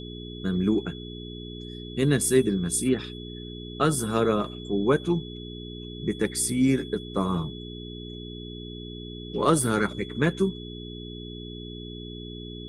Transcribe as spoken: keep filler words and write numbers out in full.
مملوءة. هنا السيد المسيح أظهر قوته بتكسير الطعام، وأظهر حكمته